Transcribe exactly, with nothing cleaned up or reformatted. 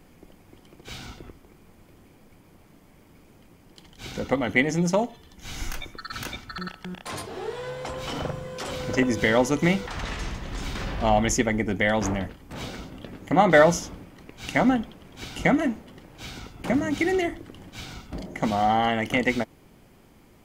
Do I put my penis in this hole? I take these barrels with me. Oh, I'm gonna see if I can get the barrels in there. Come on, barrels. Come on. Come on. Come on, get in there. Come on, I can't take my...